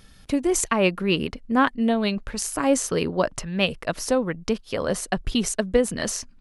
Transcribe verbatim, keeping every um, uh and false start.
To this I agreed, not knowing precisely what to make of so ridiculous a piece of business.